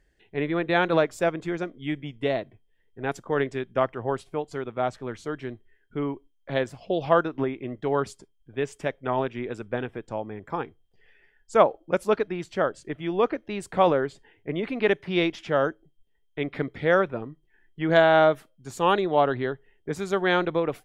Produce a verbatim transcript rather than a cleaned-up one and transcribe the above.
And if you went down to like seven two or something, you'd be dead. And that's according to Doctor Horst Filzer, the vascular surgeon, who has wholeheartedly endorsed this technology as a benefit to all mankind. So let's look at these charts. If you look at these colors, and you can get a pH chart and compare them, you have Dasani water here. This is around about a